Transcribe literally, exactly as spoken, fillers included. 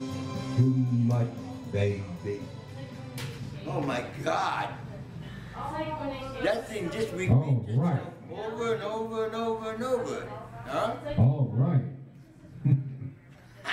Too much, baby. Oh my God. That thing just repeats itself right. over and over and over and over. Huh? All right.